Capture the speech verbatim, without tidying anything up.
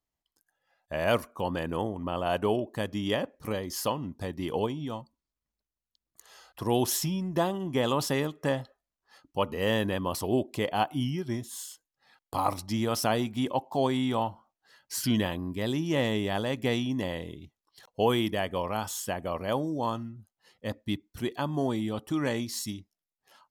Ercomenon maladoca diepre son pedioio. Trosin d'angelos elte, podenemos oce a iris, pardios aegi ocoio, sun angeliei alegeinei, oid agoras agoreuon, epipri amoio turesi,